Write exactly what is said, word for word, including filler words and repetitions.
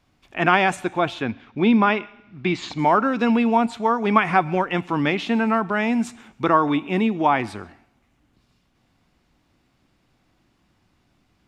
And I ask the question, we might be smarter than we once were. We might have more information in our brains, but are we any wiser?